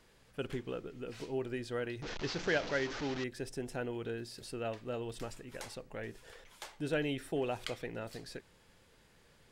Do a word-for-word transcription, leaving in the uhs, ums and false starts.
For the people that, that have ordered these already, it's a free upgrade for all the existing ten orders, so they'll, they'll automatically get this upgrade. There's only four left, I think now, I think six.